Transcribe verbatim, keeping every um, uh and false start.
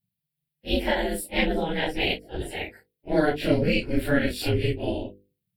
because Amazon has made a mistake. Or actually, we've heard of some people